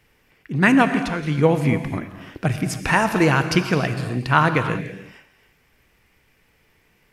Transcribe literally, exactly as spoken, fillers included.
It may not be totally your viewpoint, but if it's powerfully articulated and targeted,